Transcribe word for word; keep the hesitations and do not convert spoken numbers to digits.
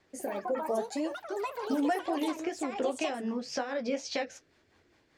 रायपुर पहुंची। मुंबई पुलिस के सूत्रों के अनुसार जिस शख्स